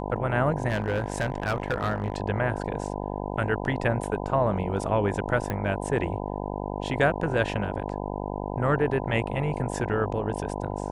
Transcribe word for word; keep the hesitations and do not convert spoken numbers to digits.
But when Alexandra sent out her army to Damascus, under pretense that Ptolemy was always oppressing that city, she got possession of it, nor did it make any considerable resistance.